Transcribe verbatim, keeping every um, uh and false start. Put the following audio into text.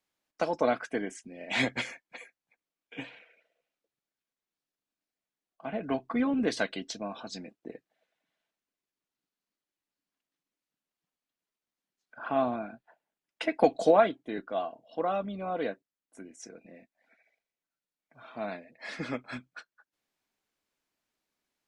たことなくてですね。あれ ?ろくじゅうよん でしたっけ一番初めて。はい。結構怖いっていうか、ホラー味のあるやつですよね。はい。